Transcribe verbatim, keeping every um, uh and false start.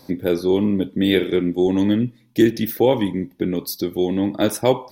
Personen mit mehreren Wohnungen gilt die vorwiegend benutzte Wohnung als Hauptwohnung.